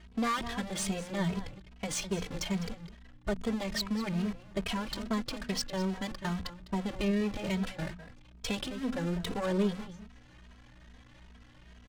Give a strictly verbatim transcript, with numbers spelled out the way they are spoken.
not on the same night as he had intended, but the next morning the Count of Monte Cristo went out by the Barrier d'Enfer, taking the road to Orleans.